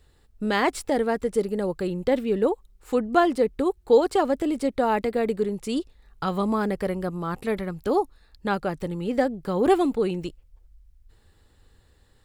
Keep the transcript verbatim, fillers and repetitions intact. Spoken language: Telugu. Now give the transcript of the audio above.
మ్యాచ్ తర్వాత జరిగిన ఒక ఇంటర్వ్యూలో ఫుట్బాల్ జట్టు కోచ్ అవతలి జట్టు ఆటగాడి గురించి అవమానకరంగా మాట్లాడడంతో నాకు అతని మీద గౌరవం పోయింది.